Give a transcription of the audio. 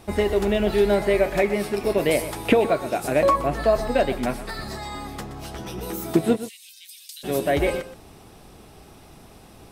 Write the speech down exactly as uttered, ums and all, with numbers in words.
男性と胸の柔軟性が改善することで胸郭が上がりバストアップができます。うつ伏せの状態で